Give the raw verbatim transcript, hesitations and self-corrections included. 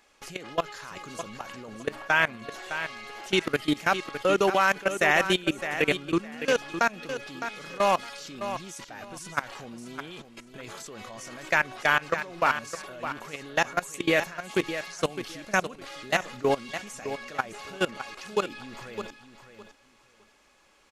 ประเทศว่าขายคุณสมบัติลงเลือกตั้งเลือกตั้งที่ตุรกีครับเออร์โดวานกระแสดีเตรียมลุ้นเลือกตั้งตุรกีรอบชิงยี่สิบแปดพฤษภาคมนี้ในส่วนของสถานการณ์การรบระหว่างยูเครนและรัสเซียทางอังกฤษส่งขีปนาวุธและโดรนและโดรนไกลเพิ่มช่วยยูเครน